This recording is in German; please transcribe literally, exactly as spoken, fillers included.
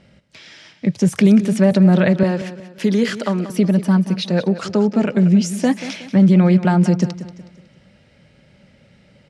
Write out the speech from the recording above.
Ob das gelingt, das werden wir eben vielleicht am siebenundzwanzigsten Oktober wissen, wenn die neuen Pläne sollten